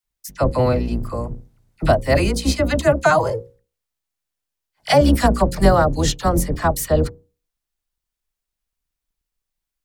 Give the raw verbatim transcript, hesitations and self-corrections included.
Z tobą, Eliko. Baterie ci się wyczerpały? Elika kopnęła błyszczący kapsel w